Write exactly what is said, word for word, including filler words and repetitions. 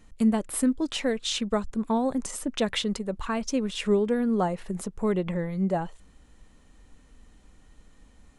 In that simple church, she brought them all into subjection to the piety which ruled her in life and supported her in death.